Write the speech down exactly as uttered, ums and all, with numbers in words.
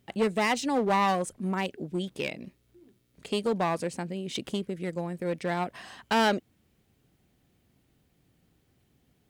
your vaginal walls might weaken. Kegel balls are something you should keep if you're going through a drought. Um,